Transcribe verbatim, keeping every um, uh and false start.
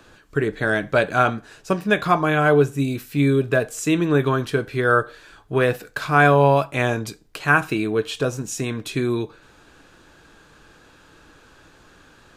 pretty apparent. But um, something that caught my eye was the feud that's seemingly going to appear with Kyle and Kathy, which doesn't seem too